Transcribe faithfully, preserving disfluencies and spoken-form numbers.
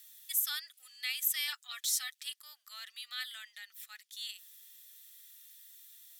सन् उन्नाइस सय अठसट्ठी को गर्मीमा लन्डन फर्किए।